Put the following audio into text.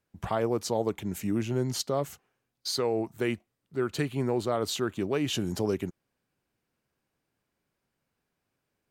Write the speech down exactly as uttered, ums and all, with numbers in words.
pilots all the confusion and stuff. So they, they're taking those out of circulation until they can